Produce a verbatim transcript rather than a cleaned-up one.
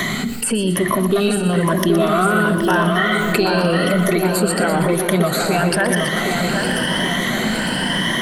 Sí, que cumplan la normativa ANFA, que entreguen sus trabajos, que no sean, ¿sabes?